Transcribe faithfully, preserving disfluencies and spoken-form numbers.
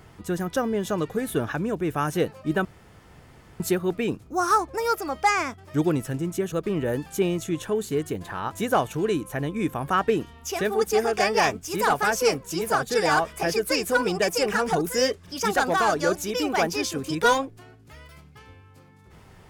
就像账面上的亏损还没有被发现，一旦结核病，哇哦，那又怎么办？如果你曾经接触的病人，建议去抽血检查，及早处理才能预防发病。潜伏结核感染，及早发现，及早治疗，才是最聪明的健康投资。以上广告由疾病管制署提供。